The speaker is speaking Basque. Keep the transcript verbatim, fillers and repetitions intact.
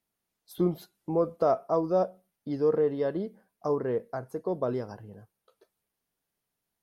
Zuntz mota hau da idorreriari aurre hartzeko baliagarriena.